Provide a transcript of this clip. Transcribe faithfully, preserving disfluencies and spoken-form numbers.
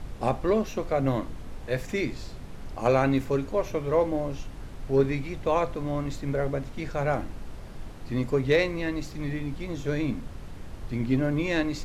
Απλός ο κανόν, ευθύς, αλλά ανηφορικός ο δρόμος που οδηγεί το άτομο στην πραγματική χαρά, την οικογένεια στην ειρηνική ζωή, την κοινωνία